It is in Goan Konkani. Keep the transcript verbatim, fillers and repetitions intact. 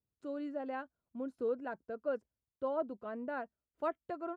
चोरी जाल्या म्हूण सोद लागतकच तो दुकानदार फट्ट करून